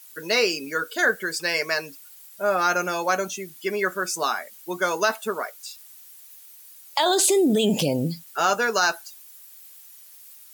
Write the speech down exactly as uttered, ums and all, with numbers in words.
name, your character's name, and, oh, I don't know, why don't you give me your first line? We'll go left to right. Ellison Lincoln. Other left.